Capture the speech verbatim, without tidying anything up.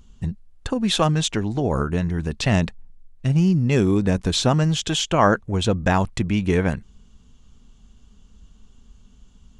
and Toby saw Mister Lord enter the tent, and he knew that the summons to start was about to be given.